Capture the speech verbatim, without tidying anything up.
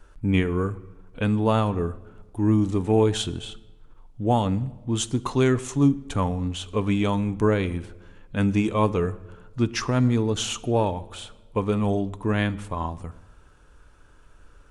Nearer and louder grew the voices. One was the clear flute tones of a young brave, and the other the tremulous squawks of an old grandfather.